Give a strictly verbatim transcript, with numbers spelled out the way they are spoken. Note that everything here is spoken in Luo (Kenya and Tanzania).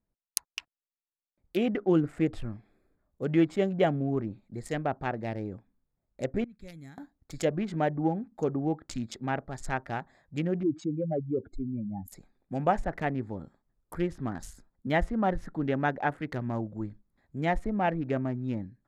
Eid ul-Fitr, odiechieng jamhuri, Desemba apar gariyo. E piny Kenya, tich abich maduong' kod wuok tich mar Pasaka gin odiechienge ma ji ok timie nyasi. Mombasa Carnival, Christmas, nyasi mar sikunde mag Afrika ma Ugwe, nyasi mar higa manyien,